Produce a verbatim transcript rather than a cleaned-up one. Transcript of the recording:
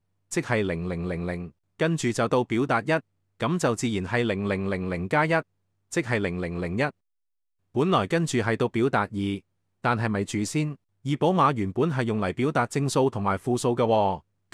即係零零零零，跟住就到表達一，咁就自然係零零零零加一，即係零零零一。本來跟住係到表達二，但係咪住先？二寶碼原本係用嚟表達正數同埋負數嘅喎。